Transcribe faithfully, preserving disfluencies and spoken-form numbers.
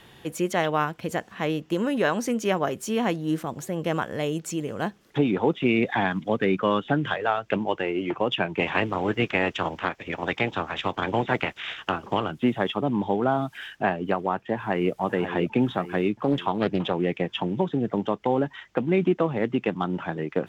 例子就係話，其實係點樣樣先至係為之係預防性嘅物理治療咧？譬如好似誒、嗯、我哋個身體啦，咁我哋如果長期喺某一啲嘅狀態，譬如我哋經常係坐辦公室嘅，啊可能姿勢坐得唔好啦，誒、呃、又或者係我哋係經常喺工廠裏邊做嘢嘅，重複性嘅動作多咧，咁呢啲都係一啲嘅問題嚟嘅。